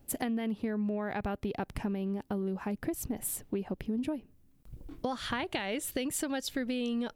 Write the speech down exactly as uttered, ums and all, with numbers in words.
and then hear more about the upcoming Aloha Christmas. We hope you enjoy. Well, hi guys. Thanks so much for being